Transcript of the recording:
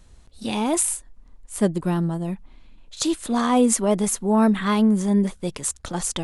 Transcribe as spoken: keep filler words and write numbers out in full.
"Yes," said the grandmother. "She flies where the swarm hangs in the thickest cluster.